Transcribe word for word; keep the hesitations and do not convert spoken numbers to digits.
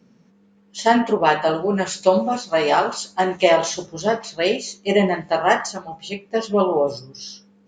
S'han trobat algunes tombes reials en què els suposats reis eren enterrats amb objectes valuosos.